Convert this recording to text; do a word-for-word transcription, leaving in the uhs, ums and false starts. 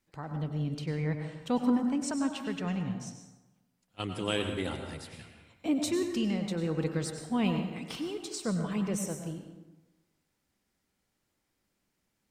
Department of the Interior. Joel Clement, thanks so much for joining us. I'm delighted to be on. Thanks, Rena. And to Dina Julia Whitaker's point, can you just remind us of the